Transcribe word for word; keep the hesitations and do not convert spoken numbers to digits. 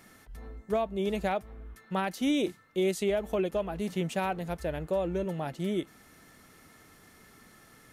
รอบนี้นะครับมาที่เอเชียคนเลยก็มาที่ทีมชาตินะครับจากนั้นก็เลื่อนลงมาที่